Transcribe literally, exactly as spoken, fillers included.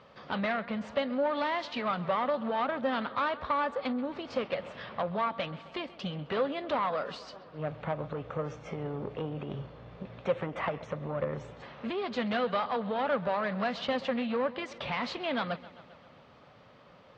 Americans spent more last year on bottled water than on iPods and movie tickets, a whopping fifteen billion dollars. We have probably close to eighty different types of waters. Via Genova, a water bar in Westchester, New York, is cashing in on the